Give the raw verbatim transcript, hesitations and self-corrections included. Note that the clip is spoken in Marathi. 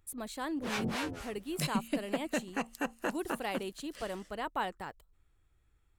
स्मशानभूमीतील थडगी साफ करण्याची गुड फ्रायडेची परंपरा पाळतात.